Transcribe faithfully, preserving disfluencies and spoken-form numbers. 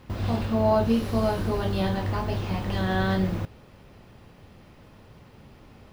ขอโทษพี่เฟิร์นคือวันนี้นัดก้าไปแคสงาน